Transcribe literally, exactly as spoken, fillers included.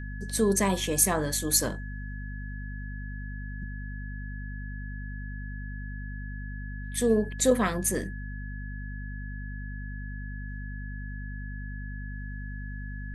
住在学校的宿舍。租租房子。